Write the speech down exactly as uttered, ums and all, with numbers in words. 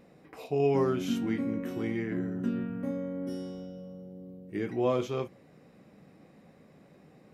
pours sweet and clear. It was of